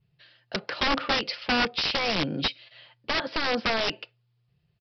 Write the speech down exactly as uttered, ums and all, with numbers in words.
of concrete for change. That sounds like